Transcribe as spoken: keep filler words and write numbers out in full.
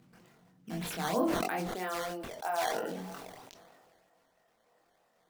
myself. I found uh,